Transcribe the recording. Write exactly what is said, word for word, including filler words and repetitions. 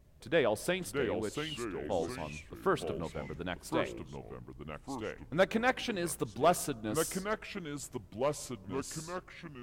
Today, All Saints Day, which falls on the first of November, the next day. And that connection is the blessedness. That connection is the blessedness.